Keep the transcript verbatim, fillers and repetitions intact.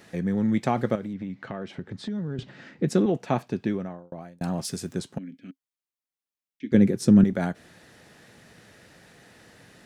I mean, when we talk about E V cars for consumers, it's a little tough to do an R O I analysis at this point in time. You're going to get some money back